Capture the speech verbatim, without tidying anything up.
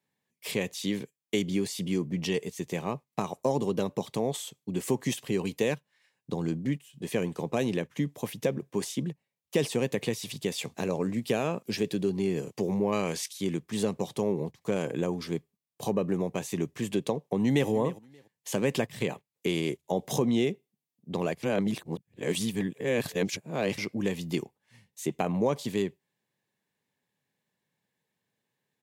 créative, A B O, C B O, budget, et cetera, par ordre d'importance ou de focus prioritaire, dans le but de faire une campagne la plus profitable possible. Quelle serait ta classification ? Alors Lucas, je vais te donner pour moi ce qui est le plus important, ou en tout cas là où je vais probablement passer le plus de temps. En numéro un, ça va être la créa. Et en premier, dans la créa, la vive ou la vidéo. C'est pas moi qui vais